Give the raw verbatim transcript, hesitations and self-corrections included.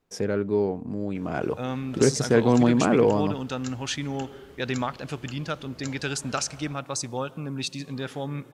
ser algo muy malo. Ähm, ¿Tú crees que sea algo muy malo o no? Und dann Hoshino ja den Markt einfach bedient hat und den Gitarristen das gegeben hat, was sie wollten, nämlich die, in der Form